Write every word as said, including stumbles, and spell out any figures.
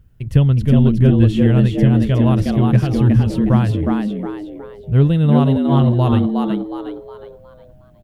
I think Tillman's going to look good this year, and I think Tillman's got a lot of skill guys who are going to surprise you. They're leaning a lot on a lot of